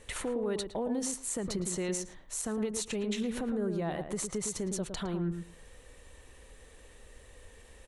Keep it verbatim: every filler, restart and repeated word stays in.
straightforward, honest sentences sounded strangely familiar at this distance of time.